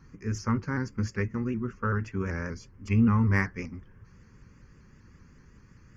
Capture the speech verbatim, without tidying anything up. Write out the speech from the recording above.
is sometimes mistakenly referred to as genome mapping.